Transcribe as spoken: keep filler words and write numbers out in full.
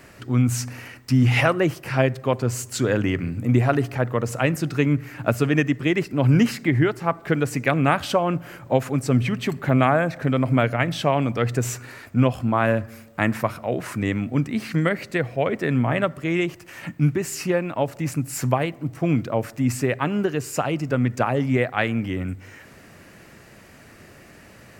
uns die Herrlichkeit Gottes zu erleben, in die Herrlichkeit Gottes einzudringen. Also wenn ihr die Predigt noch nicht gehört habt, könnt ihr sie gerne nachschauen auf unserem YouTube-Kanal. Könnt ihr noch mal reinschauen und euch das noch mal einfach aufnehmen. Und ich möchte heute in meiner Predigt ein bisschen auf diesen zweiten Punkt, auf diese andere Seite der Medaille eingehen.